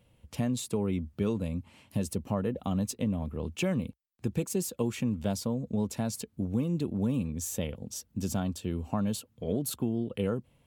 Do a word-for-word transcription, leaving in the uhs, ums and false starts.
ten-story building has departed on its inaugural journey. The Pyxis Ocean vessel will test wind wing sails designed to harness old-school air